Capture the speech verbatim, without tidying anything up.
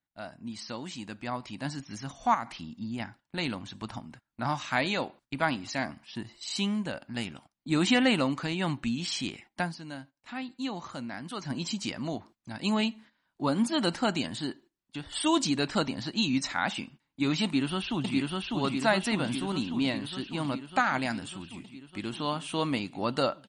呃你熟悉的标题，但是只是话题一样，内容是不同的。然后还有一半以上是新的内容，有一些内容可以用笔写，但是呢它又很难做成一期节目啊，因为文字的特点是，就书籍的特点是易于查询。有一些比如说数据，比如说数据，我在这本书里面是用了大量的数据，比如说说美国的